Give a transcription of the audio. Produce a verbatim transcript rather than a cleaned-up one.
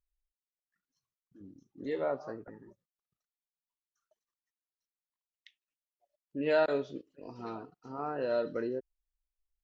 हम्म, ये बात सही कह रहे हैं यार उस। हाँ हाँ यार बढ़िया।